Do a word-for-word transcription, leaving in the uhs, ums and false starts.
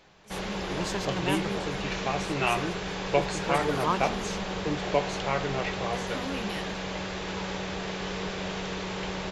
Auf links sind die Straßennamen Boxhagener Platz und Boxhagener Straße.